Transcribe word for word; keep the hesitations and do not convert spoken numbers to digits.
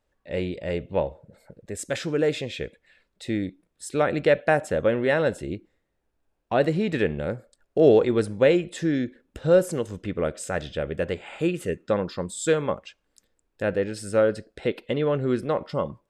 a, a well, this special relationship to slightly get better. But in reality, either he didn't know, or it was way too personal for people like Sajid Javid that they hated Donald Trump so much that they just decided to pick anyone who is not Trump